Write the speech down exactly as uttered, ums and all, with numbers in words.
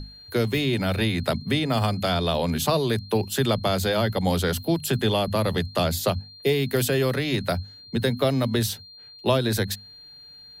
viina riitä. Viinahan täällä on sallittu, sillä pääsee aikamoiseen skutsitilaa tarvittaessa. Eikö se jo riitä? Miten kannabis lailliseksi